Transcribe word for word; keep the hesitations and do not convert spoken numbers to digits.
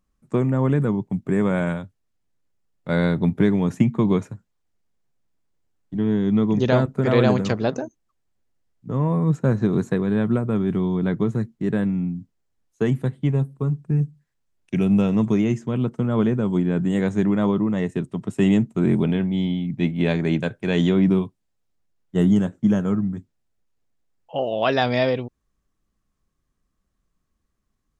toda una boleta, pues compré para, compré como cinco cosas. Y no, no Y era, compraba toda una pero era boleta, mucha pues. plata. No, o sea, se- o sea, igual era plata, pero la cosa es que eran seis fajitas, ponte, que no, no no podía sumarlas toda una boleta, pues y la tenía que hacer una por una y hacer todo el procedimiento de poner mi, de que acreditar que era yo y todo. Y había una fila enorme. Oh, la me da vergüenza.